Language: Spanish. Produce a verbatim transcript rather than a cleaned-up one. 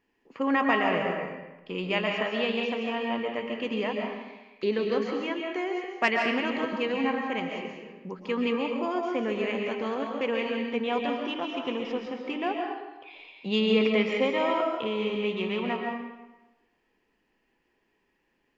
fue una palabra, que ya la sabía, ya sabía la letra que quería, y los dos siguientes, para el primero llevé una referencia. Busqué un dibujo, se lo llevé al tatuador, pero él tenía otro estilo, así que lo hizo su estilo. Y el tercero, eh, le llevé una...